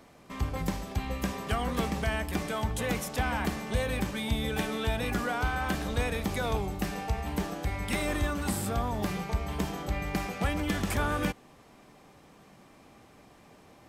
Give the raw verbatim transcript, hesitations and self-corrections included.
Don't look back and don't take stock. Let it reel and let it rock. Let it go. Get in the zone when you're coming.